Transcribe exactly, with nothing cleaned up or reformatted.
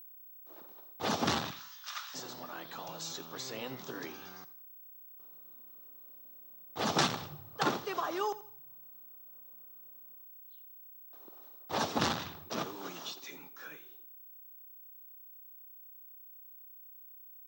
This is what I call a Super Saiyan three.